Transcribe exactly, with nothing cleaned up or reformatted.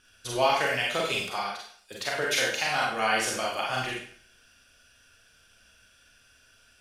There's water in a cooking pot. The temperature cannot rise above one hundred